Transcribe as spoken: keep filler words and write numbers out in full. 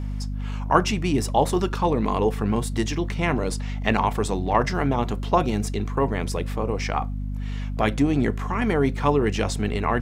R G B is also the color model for most digital cameras and offers a larger amount of plugins in programs like Photoshop. By doing your primary color adjustment in R G B,